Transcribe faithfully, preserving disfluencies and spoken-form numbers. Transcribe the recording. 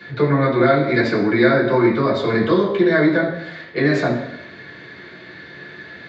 entorno natural y la seguridad de todos y todas, sobre todo quienes habitan en el Santuario.